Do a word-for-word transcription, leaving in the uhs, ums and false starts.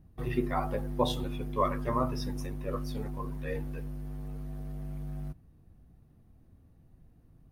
Notificate possono effettuare chiamate senza interazione con l'utente.